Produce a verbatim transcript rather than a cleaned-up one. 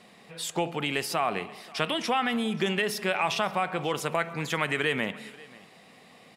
scopurile sale. Și atunci oamenii gândesc că așa fac, că vor să facă, cum ziceam mai devreme,